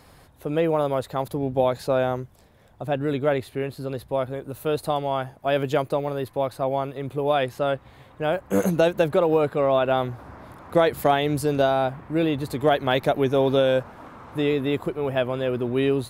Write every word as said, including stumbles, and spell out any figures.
For me, one of the most comfortable bikes. I, um, I've had really great experiences on this bike. I think the first time I, I ever jumped on one of these bikes, I won in Plouay. So, you know, they've, they've got to work all right. Um, great frames and uh, really just a great makeup with all the, the, the equipment we have on there with the wheels.